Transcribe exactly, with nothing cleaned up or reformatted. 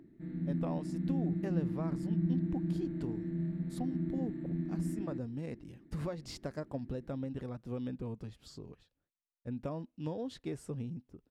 Então, se tu elevares um, um pouquinho, só um pouco acima da média, tu vais destacar completamente relativamente a outras pessoas. Então, não esqueçam isso.